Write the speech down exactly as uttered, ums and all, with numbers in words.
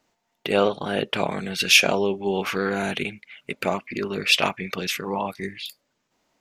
Dalehead Tarn is a shallow pool for ratting, a popular stopping place for walkers.